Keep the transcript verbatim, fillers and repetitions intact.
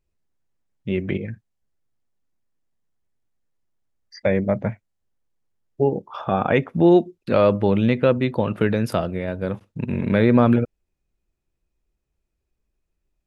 ये भी है। सही बात है। वो हाँ, एक वो अ, बोलने का भी कॉन्फिडेंस आ गया अगर हम्म, मेरे मामले में।